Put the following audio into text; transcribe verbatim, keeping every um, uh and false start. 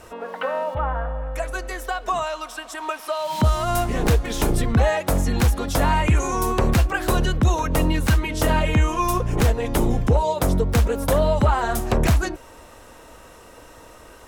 Каждый день с тобой лучше, чем мой соло. Я напишу тебе, как сильно скучаю. Как проходят будни, не замечаю. Я найду повод, чтоб набрать снова. Каждый...